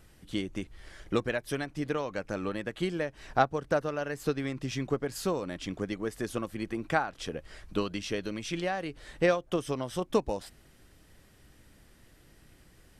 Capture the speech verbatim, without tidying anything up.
Chieti. L'operazione antidroga Tallone d'Achille ha portato all'arresto di venticinque persone, cinque di queste sono finite in carcere, dodici ai domiciliari e otto sono sottoposte